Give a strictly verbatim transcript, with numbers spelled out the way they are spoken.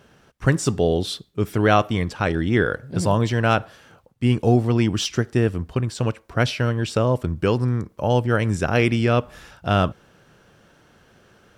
principles throughout the entire year. As mm-hmm. long as you're not being overly restrictive and putting so much pressure on yourself and building all of your anxiety up. Um,